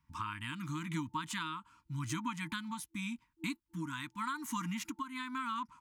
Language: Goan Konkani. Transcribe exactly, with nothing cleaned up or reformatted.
भाड्यान घर घेवपाच्या म्हज्या बजेटांत बसपी एक पुरायपणान फर्निश्ड पर्याय मेळप